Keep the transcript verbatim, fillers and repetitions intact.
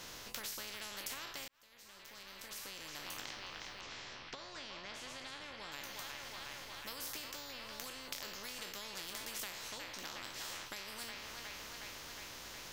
persuaded on the topic, there's no point in persuading them on it. Bullying, this is another one. Most people wouldn't agree to bullying, at least I hope not. Right? You wouldn't